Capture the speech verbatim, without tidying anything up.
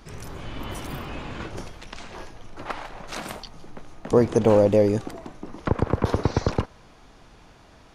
Break the door, I dare you.